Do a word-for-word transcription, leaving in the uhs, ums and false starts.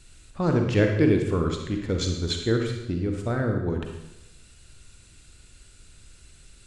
Pod objected at first because of the scarcity of firewood.